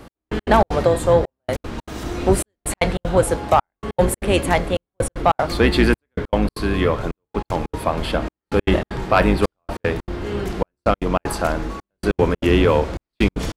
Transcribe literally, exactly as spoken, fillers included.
那我们都说我们不是餐厅或是 bar， 我们是可以餐厅或是 bar。所以其实这个公司有很多不同的方向，所以白天做咖啡，晚上有卖餐，但是我们也有进